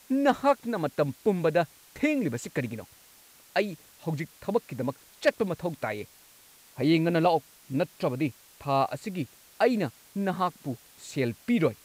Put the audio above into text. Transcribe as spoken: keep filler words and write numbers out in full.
ꯅꯍꯥꯛꯅ ꯃꯇꯝ ꯄꯨꯝꯕꯗ ꯊꯦꯡꯂꯤꯕꯁꯤ ꯀꯔꯤꯒꯤꯅꯣ? ꯑꯩ ꯍꯧꯖꯤꯛ ꯊꯕꯛꯀꯤꯗꯃꯛ ꯆꯠꯄ ꯃꯊꯧ ꯇꯥꯏꯌꯦ! ꯍꯌꯦꯡ ꯉꯟꯅ ꯂꯥꯛꯑꯣ, ꯅꯠꯇ꯭ꯔꯕꯗꯤ ꯊꯥ ꯑꯁꯤꯒꯤ ꯑꯩꯅ ꯅꯍꯥꯛꯄꯨ ꯁꯦꯜ ꯄꯤꯔꯣꯏ!